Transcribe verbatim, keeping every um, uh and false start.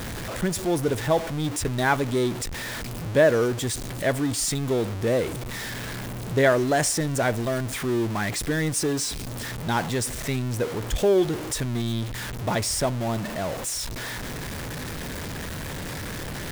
principles that have helped me to navigate better just every single day. They are lessons I've learned through my experiences, not just things that were told to me by someone else.